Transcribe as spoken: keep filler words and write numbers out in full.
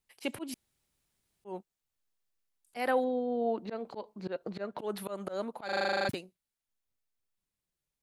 Tipo, de- era o Jean- Jean- Jean-Claude Van Damme com a.